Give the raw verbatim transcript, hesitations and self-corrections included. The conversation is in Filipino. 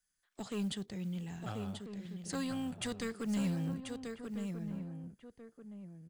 okay yung tutor nila. Okay yung tutor nila. So yung tutor ko na yun, tutor ko na yun, tutor ko na yun.